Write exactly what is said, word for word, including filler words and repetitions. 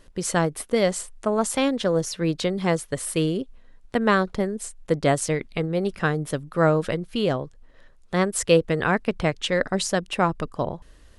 Besides this, the Los Angeles region has the sea, the mountains, the desert, and many kinds of grove and field. Landscape and architecture are subtropical.